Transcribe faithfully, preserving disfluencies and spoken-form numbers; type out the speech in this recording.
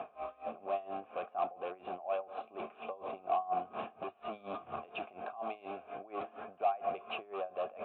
when, for example, there is an oil slick floating on the sea, that you can come in with dried bacteria that